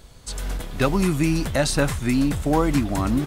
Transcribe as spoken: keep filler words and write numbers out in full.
W V S F V four eighty-one